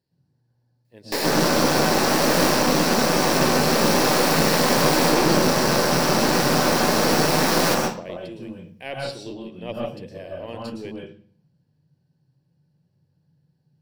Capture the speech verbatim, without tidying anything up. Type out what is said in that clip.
And by doing absolutely nothing to add on to it,